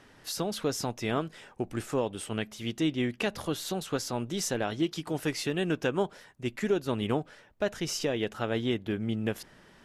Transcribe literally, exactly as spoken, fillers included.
cent soixante et un. Au plus fort de son activité, il y a eu quatre cent soixante-dix salariés qui confectionnaient notamment des culottes en nylon. Patricia y a travaillé de mille neuf cents.